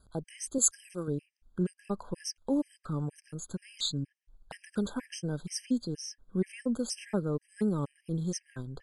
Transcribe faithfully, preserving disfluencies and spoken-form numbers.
At this discovery, Bluelock was overcome with consternation, and the contraction of his features revealed the struggle going on in his mind.